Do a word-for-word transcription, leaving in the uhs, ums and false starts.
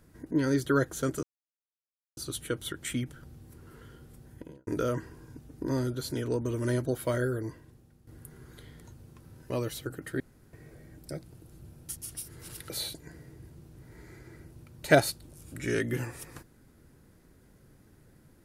you know, these direct synthesis chips are cheap, and uh, I just need a little bit of an amplifier and other circuitry. This test jig.